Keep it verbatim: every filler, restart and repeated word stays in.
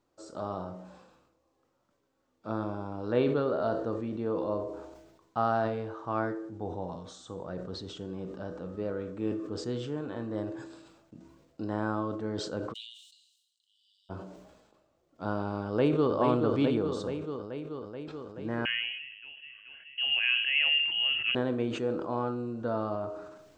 uh, uh, label at the video of I Heart Bohol. So I position it at a very good position, and then now there's a uh, label on the video. So label, label, label, label. Now animation on the